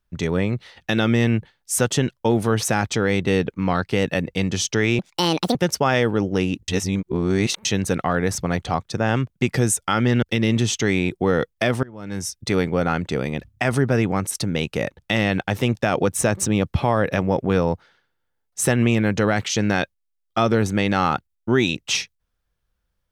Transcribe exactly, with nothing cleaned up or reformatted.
doing. And I'm in such an oversaturated market and industry. And I think that's why I relate to musicians and artists when I talk to them, because I'm in an industry where everyone is doing what I'm doing and everybody wants to make it. And I think that what sets me apart and what will send me in a direction that others may not reach